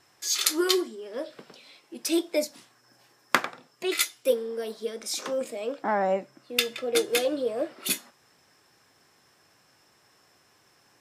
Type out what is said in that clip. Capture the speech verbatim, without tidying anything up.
screw here. You take this big thing right here, the screw thing. All right. You put it right in here.